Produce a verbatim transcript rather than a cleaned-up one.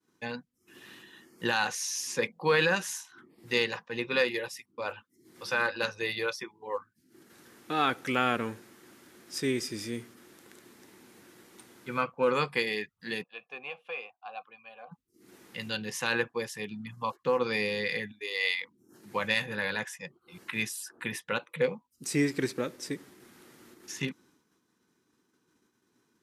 las secuelas de las películas de Jurassic Park. O sea, las de Jurassic World. Ah, claro. Sí, sí, sí. Yo me acuerdo que le, le tenía fe a la primera, en donde sale pues el mismo actor de el de Guardianes de la Galaxia, Chris, Chris Pratt, creo. Sí, es Chris Pratt, sí. Sí.